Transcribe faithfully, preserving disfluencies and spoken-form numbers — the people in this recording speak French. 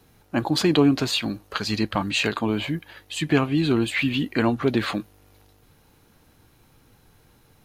Un conseil d'orientation, présidé par Michel Candesu, supervise le suivi et l'emploi des fonds.